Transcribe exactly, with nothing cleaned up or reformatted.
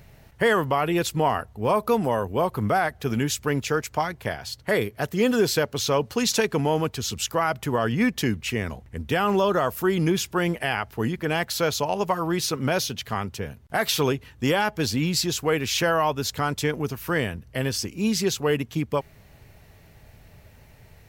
Hey everybody, it's Mark. Welcome or welcome back to the New Spring Church Podcast. Hey, at the end of this episode, please take a moment to subscribe to our YouTube channel and download our free New Spring app where you can access all of our recent message content. Actually, the app is the easiest way to share all this content with a friend, and it's the easiest way to keep up